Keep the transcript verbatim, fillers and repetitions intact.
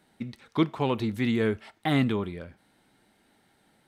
good quality video and audio.